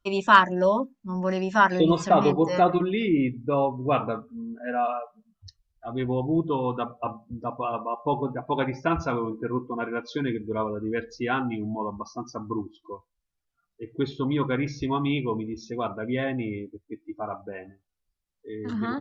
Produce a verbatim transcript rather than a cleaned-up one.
Devi farlo? Non volevi farlo Sono stato inizialmente? portato lì, do- guarda, mh, era- avevo avuto da, a, da- a poco- a poca distanza avevo interrotto una relazione che durava da diversi anni in un modo abbastanza brusco e questo mio carissimo amico mi disse guarda vieni perché ti farà bene. E devo